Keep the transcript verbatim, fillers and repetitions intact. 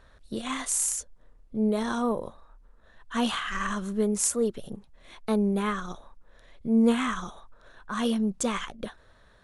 Yes. No. I have been sleeping, and now, now, I am dead.